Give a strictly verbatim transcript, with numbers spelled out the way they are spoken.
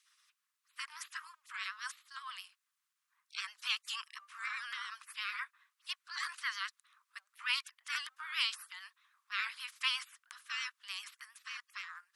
said Mister O'Brien slowly, and taking a brown armchair, he planted it with great deliberation where he faced the fireplace and sat down.